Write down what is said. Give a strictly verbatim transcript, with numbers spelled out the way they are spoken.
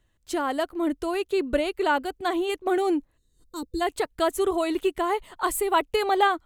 चालक म्हणतोय की ब्रेक लागत नाहीयेत म्हणून. आपला चक्काचूर होईल की काय असे वाटतेय मला.